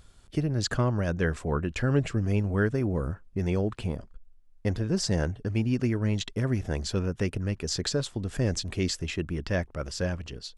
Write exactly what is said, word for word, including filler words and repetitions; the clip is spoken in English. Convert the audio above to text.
Kit and his comrade, therefore, determined to remain where they were, in the old camp, and to this end immediately arranged everything so that they could make a successful defense in case they should be attacked by the savages.